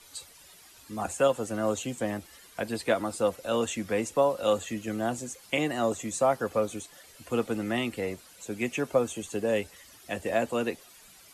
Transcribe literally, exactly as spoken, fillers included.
myself as an L S U fan, I just got myself L S U baseball, L S U gymnastics, and L S U soccer posters to put up in the man cave. So get your posters today at the Athletic